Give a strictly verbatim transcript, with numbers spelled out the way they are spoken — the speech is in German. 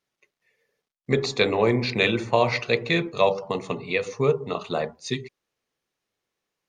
Mit der neuen Schnellfahrstrecke braucht man von Erfurt nach Leipzig